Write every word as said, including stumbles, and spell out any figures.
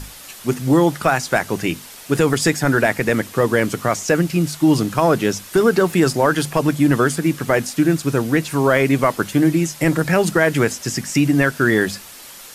With world-class faculty, with over six hundred academic programs across seventeen schools and colleges, Philadelphia's largest public university provides students with a rich variety of opportunities and propels graduates to succeed in their careers.